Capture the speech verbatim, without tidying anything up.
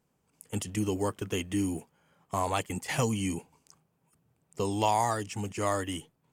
and to do the work that they do, um, I can tell you the large majority